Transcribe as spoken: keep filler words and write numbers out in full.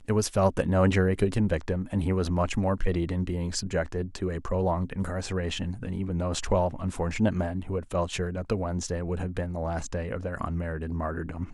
It was felt that no jury could convict him, and he was much more pitied in being subjected to a prolonged incarceration than even those twelve unfortunate men who had felt sure that the Wednesday would have been the last day of their unmerited martyrdom.